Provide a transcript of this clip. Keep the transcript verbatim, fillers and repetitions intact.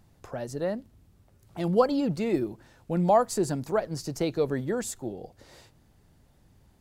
president? And what do you do when Marxism threatens to take over your school?